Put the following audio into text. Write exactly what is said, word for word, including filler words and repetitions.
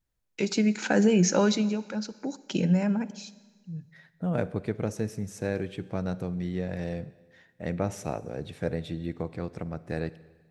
eu tive que fazer isso. Hoje em dia eu penso por quê, né? Mas Não, é porque, pra ser sincero, tipo, anatomia é, é embaçado. É diferente de qualquer outra matéria